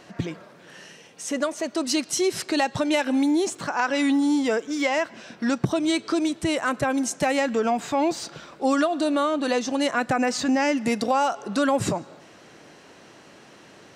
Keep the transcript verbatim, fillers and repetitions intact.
C'est dans cet objectif que la Première ministre a réuni hier le premier comité interministériel de l'enfance au lendemain de la Journée internationale des droits de l'enfant.